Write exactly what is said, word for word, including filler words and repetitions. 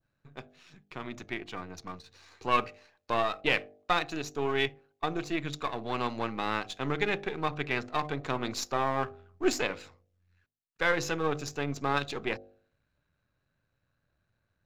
Coming to Patreon this month. Plug. But yeah, back to the story. Undertaker's got a one-on-one match, and we're going to put him up against up-and-coming star Rusev. Very similar to Sting's match. It'll be a